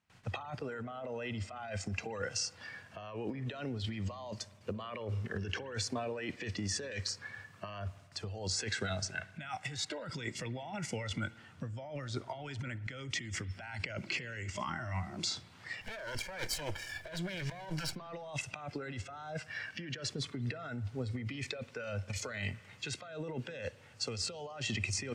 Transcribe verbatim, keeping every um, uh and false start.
the popular Model eighty-five from Taurus. Uh, what we've done was we evolved the model, or the Taurus Model eight fifty-six, uh, to hold six rounds now. Now, historically, for law enforcement, revolvers have always been a go-to for backup carry firearms. Yeah, that's right. So as we evolved this model off the popular eighty-five, a few adjustments we've done was we beefed up the, the frame just by a little bit, so it still allows you to conceal